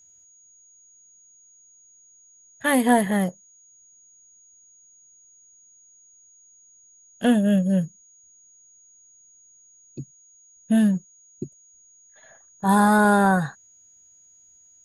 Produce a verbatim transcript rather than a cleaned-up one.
はいはいはい。うんうんうん。うん。ああ。